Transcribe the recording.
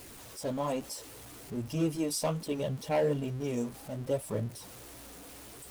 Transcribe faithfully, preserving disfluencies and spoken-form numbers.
Tonight, we give you something entirely new and different.